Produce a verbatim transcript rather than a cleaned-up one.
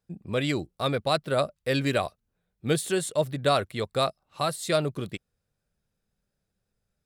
మరియు ఆమె పాత్ర Elvira, mistress of the dark యొక్క హాస్యానుకృతి.